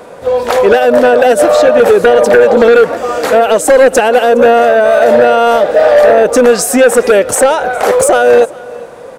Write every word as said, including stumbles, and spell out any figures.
إلى أن للأسف الشديد إدارة بلاد المغرب أصرت على أن أن تنهج سياسة الإقصاء إقصاء